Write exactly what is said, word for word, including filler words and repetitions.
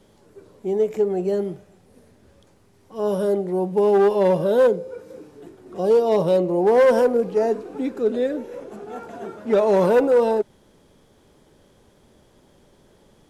اینه که میگن آهن ربا و آهن، آیا آهن ربا آهن رو جذب میکنه یا آهن آهن؟